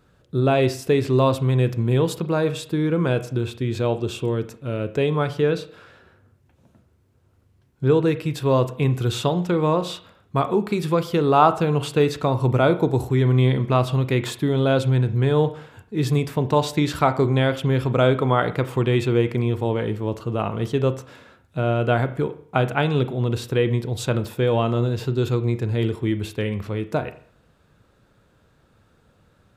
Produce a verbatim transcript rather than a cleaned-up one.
lijst steeds last minute mails te blijven sturen met dus diezelfde soort uh, themaatjes. Wilde ik iets wat interessanter was, maar ook iets wat je later nog steeds kan gebruiken op een goede manier. In plaats van oké, okay, ik stuur een last minute mail, is niet fantastisch, ga ik ook nergens meer gebruiken, maar ik heb voor deze week in ieder geval weer even wat gedaan. Weet je, dat, uh, daar heb je uiteindelijk onder de streep niet ontzettend veel aan. Dan is het dus ook niet een hele goede besteding van je tijd.